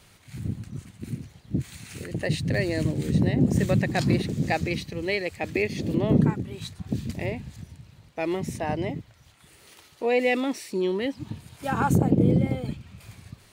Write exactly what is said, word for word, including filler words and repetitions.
Ele tá estranhando hoje, né? Você bota cabestro, cabestro nele, é cabestro o nome? Cabestro. É? Pra amansar, né? Ou ele é mansinho mesmo? E a raça dele é